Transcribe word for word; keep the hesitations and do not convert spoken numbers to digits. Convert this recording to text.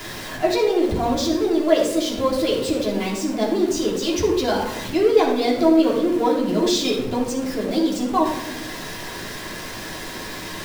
而这名女童是另一位四十多岁确诊男性的密切接触者。由于两人都没有英国旅游史，东京可能已经爆。